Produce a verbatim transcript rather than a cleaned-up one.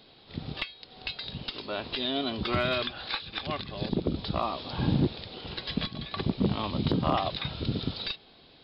Go back in and grab some more coal from the top. And on the top,